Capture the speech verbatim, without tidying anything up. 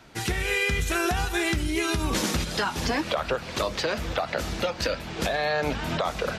Doctor. Doctor. Doctor. Doctor. Doctor. And doctor.